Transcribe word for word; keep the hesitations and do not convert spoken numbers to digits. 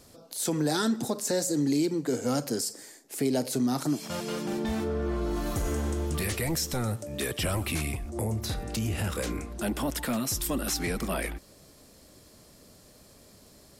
Zum Lernprozess im Leben gehört es, Fehler zu machen. Der Gangster, der Junkie und die Herrin. Ein Podcast von S W R drei.